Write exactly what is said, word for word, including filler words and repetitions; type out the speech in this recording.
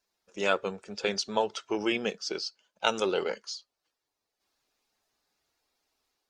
The album contains multiple remixes and the lyrics.